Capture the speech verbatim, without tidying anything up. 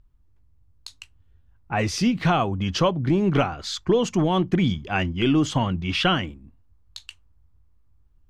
I see cow dey chop green grass close to one tree and yellow sun dey shine.